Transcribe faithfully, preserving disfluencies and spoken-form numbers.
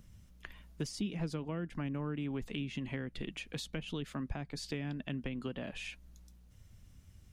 The seat has a large minority with Asian heritage, especially from Pakistan and Bangladesh.